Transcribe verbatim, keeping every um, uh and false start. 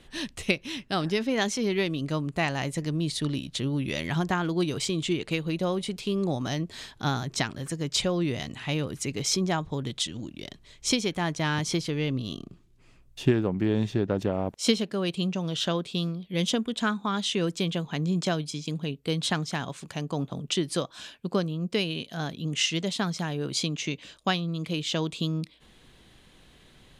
对，那我们今天非常谢谢瑞敏给我们带来这个密苏里植物园，然后大家如果有兴趣也可以回头去听我们呃讲的这个秋园还有这个新加坡的植物园。谢谢大家，谢谢瑞敏，谢谢总编，谢谢大家，谢谢各位听众的收听。人生不插花是由见证环境教育基金会跟上下游副刊共同制作。如果您对呃饮食的上下游有兴趣，欢迎您可以收听